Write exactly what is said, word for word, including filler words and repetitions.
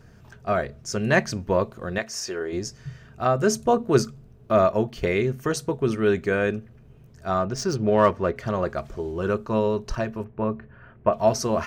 All right, so next book or next series. Uh, this book was uh, okay. The first book was really good. Uh, this is more of like kind of like a political type of book, but also